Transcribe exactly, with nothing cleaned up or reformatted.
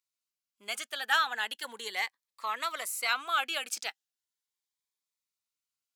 நிஜத்துலதான் அவனை அடிக்க முடியல, கனவுல செம்ம அடி அடிச்சிட்டேன்.